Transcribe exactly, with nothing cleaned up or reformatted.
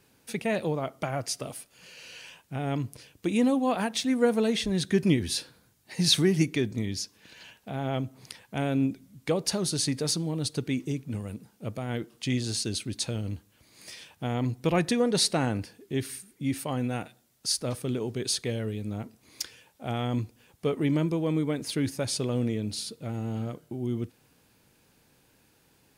Forget all that bad stuff. Um, but you know what? Actually, Revelation is good news. It's really good news. Um, and God tells us he doesn't want us to be ignorant about Jesus' return. Um, but I do understand if you find that stuff a little bit scary in that. Um, but remember when we went through Thessalonians, uh, we were